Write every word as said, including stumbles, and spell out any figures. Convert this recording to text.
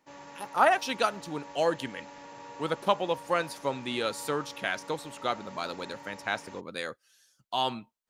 I actually got into an argument with a couple of friends from the uh, Surge Cast. Go subscribe to them, by the way. They're fantastic over there. Um,